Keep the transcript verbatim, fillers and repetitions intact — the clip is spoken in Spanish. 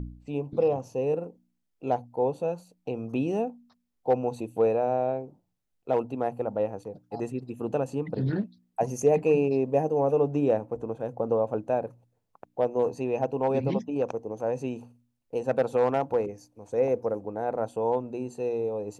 siempre hacer las cosas en vida como si fuera la última vez que las vayas a hacer. Es decir, disfrútala siempre. Ujú. Así sea que veas a tu mamá todos los días, pues tú no sabes cuándo va a faltar. Cuando, si ves a tu novia todos Ujú. los días, pues tú no sabes si esa persona, pues, no sé, por alguna razón dice o decide